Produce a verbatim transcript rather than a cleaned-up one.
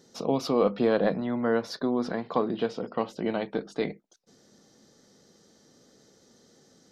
He also appeared at numerous schools and colleges across the United States.